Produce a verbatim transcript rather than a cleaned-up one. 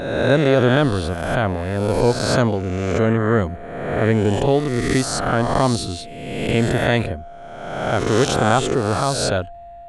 and the other members of the family and the folk assembled in the adjoining room, having been told of the priest's kind promises, came to thank him, after which the master of the house said,